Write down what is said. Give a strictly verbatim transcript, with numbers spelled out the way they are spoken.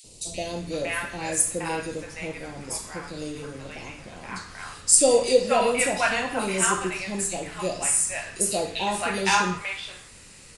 Gam Gift as the negative program is percolating in the background. So if what ends up happening is it becomes like this. It's like affirmation